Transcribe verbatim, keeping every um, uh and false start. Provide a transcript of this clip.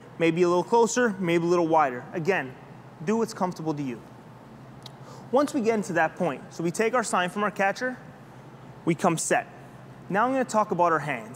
Maybe a little closer, maybe a little wider. Again, do what's comfortable to you. Once we get into that point, so we take our sign from our catcher, we come set. Now I'm gonna talk about our hands.